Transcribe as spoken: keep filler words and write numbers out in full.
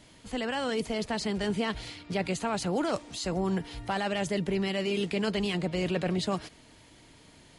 Celebrado, dice, esta sentencia, ya que estaba seguro, según palabras del primer edil, que no tenían que pedirle permiso